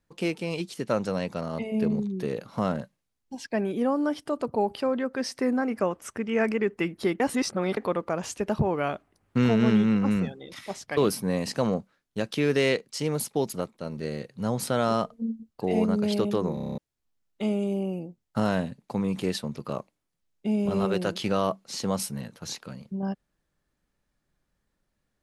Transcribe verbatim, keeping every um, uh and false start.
経験生きてたんじゃないかなえって思っーて、はい。確かにいろんな人とこう協力して何かを作り上げるっていう経験、安い人のいいところからしてた方がうんうん今後に生きうんうん。ますよね。確かに。そうですね。しかも野球でチームスポーツだったんで、なおさら、うんえこう、なんか人とー、の、えー、はい、コミュニケーションとかえ学べたー、気がしますね。確かに。な